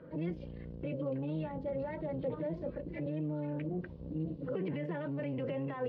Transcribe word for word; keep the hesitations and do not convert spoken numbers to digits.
Yes, di bumi yang ceria dan cerdas seperti kalimu. Aku juga sangat merindukan kalian.